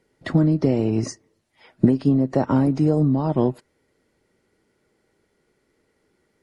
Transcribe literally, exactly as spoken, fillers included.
twenty days, making it the ideal model